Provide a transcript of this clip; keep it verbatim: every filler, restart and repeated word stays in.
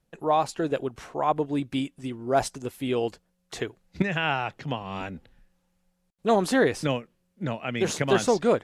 roster that would probably beat the rest of the field too. Nah, come on. No, I'm serious. No, no, I mean, they're, come they're on. They're so good.